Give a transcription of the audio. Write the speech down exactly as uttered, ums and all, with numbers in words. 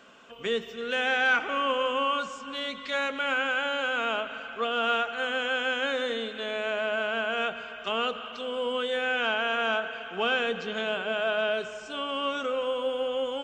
مثل حسنك ما رأينا قط يا وجه